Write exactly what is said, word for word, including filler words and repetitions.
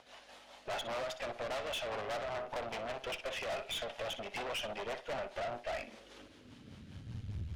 Las nuevas temporadas agregaron un condimento especial: ser transmitidos en directo en el prime time.